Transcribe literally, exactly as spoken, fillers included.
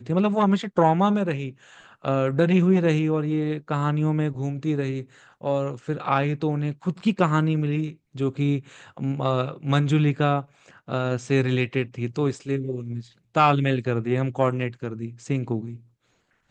थी, मतलब वो हमेशा ट्रॉमा में रही, डरी हुई रही और ये कहानियों में घूमती रही। और फिर आई तो उन्हें खुद की कहानी मिली जो कि मंजुलिका अ, से रिलेटेड थी, तो इसलिए वो उनमें तालमेल कर दी, हम कोऑर्डिनेट कर दी, सिंक हो गई।